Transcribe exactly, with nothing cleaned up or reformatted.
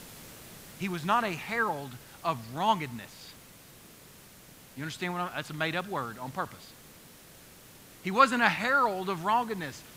He was not a herald of wrongedness. You understand what I'm, that's a made-up word on purpose. He wasn't a herald of wrongedness.